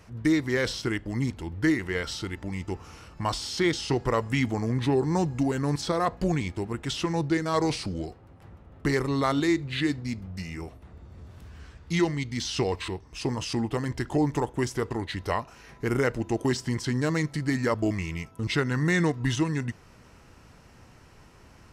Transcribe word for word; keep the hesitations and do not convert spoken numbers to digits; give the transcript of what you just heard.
deve essere punito, deve essere punito, ma se sopravvivono un giorno o due non sarà punito perché sono denaro suo, per la legge di Dio. Io mi dissocio, sono assolutamente contro a queste atrocità e reputo questi insegnamenti degli abomini. Non c'è nemmeno bisogno di